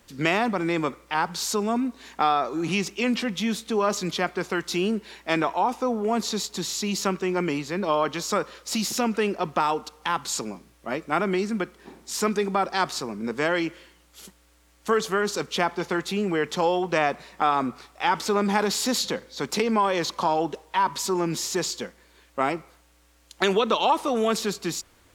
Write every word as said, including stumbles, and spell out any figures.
man by the name of Absalom. Uh, he's introduced to us in chapter thirteen, and the author wants us to see something amazing, or just uh, see something about Absalom, right? Not amazing, but something about Absalom. In the very f- first verse of chapter thirteen, we're told that um, Absalom had a sister. So Tamar is called Absalom's sister, right? And what the author wants us to see